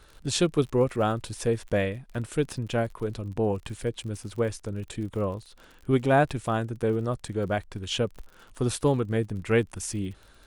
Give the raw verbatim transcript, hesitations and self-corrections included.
The ship was brought round to Safe Bay, and Fritz and Jack went on board to fetch Missus West and her two girls, who were glad to find that they were not to go back to the ship, for the storm had made them dread the sea.